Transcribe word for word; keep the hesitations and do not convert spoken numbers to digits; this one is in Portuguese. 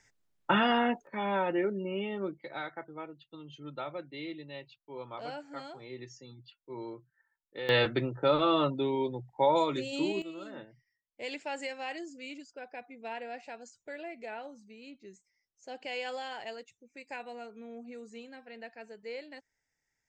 Ah, cara, eu lembro que a capivara, tipo, não desgrudava dele, né? Tipo, amava ficar com Aham. ele, assim, tipo, é, brincando no colo e tudo, não Sim, é? ele fazia vários vídeos com a capivara, eu achava super legal os vídeos. Só que aí ela, ela tipo, ficava lá num riozinho na frente da casa dele, né?